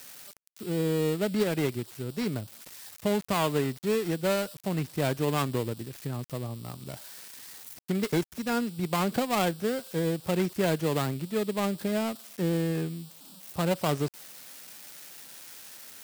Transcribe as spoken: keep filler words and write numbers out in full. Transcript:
e, bir araya getiriyor değil mi? Fon sağlayıcı ya da fon ihtiyacı olan da olabilir finansal anlamda. Şimdi eskiden bir banka vardı, e, para ihtiyacı olan gidiyordu bankaya, e, para fazlası